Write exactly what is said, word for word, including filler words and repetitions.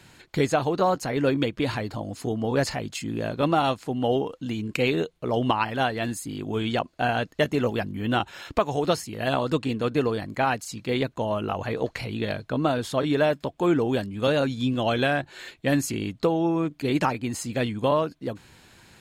其實好多仔女未必係同父母一齊住嘅，咁啊父母年紀老邁啦，有陣時會入誒、呃、一啲老人院啊。不過好多時咧，我都見到啲老人家係自己一個留喺屋企嘅，咁啊所以咧獨居老人如果有意外咧，有陣時都幾大件事㗎。如果有